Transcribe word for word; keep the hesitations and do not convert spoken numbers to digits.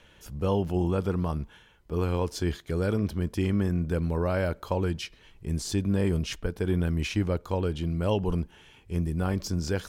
Belleville Leatherman. Bell hat sich gelernt mit ihm in der Moriah College in Sydney und später in der Yeshiva College in Melbourne in den neunzehnhundertsechziger